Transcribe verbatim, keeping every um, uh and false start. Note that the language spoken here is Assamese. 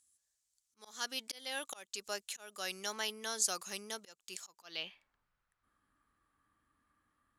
মহাবিদ্যালয়ৰ কৰ্তৃপক্ষৰ গণ্যমান্য জঘন্য ব্যক্তিসকলে